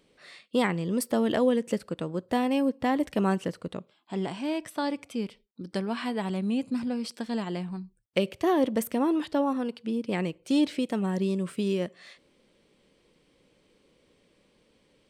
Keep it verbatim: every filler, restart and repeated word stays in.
يعني المستوى الأول ثلاث كتب والثاني والثالث كمان ثلاث كتب. هلأ هيك صار كتير، بده الواحد على مية مهله يشتغل عليهم. إيه كتار، بس كمان محتواهم كبير، يعني كتير في تمارين وفي